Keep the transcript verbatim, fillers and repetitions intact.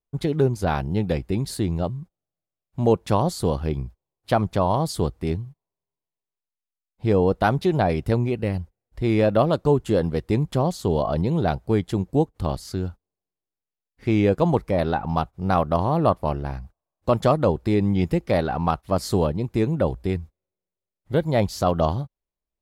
chữ đơn giản nhưng đầy tính suy ngẫm. Một chó sủa hình, trăm chó sủa tiếng. Hiểu tám chữ này theo nghĩa đen, thì đó là câu chuyện về tiếng chó sủa ở những làng quê Trung Quốc thuở xưa. Khi có một kẻ lạ mặt nào đó lọt vào làng, con chó đầu tiên nhìn thấy kẻ lạ mặt và sủa những tiếng đầu tiên. Rất nhanh sau đó,